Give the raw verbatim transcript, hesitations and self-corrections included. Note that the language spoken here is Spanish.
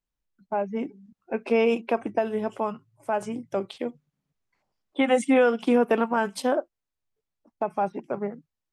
Fácil. Ok, capital de Japón. Fácil, Tokio. ¿Quién escribió El Quijote de la Mancha? Está fácil también.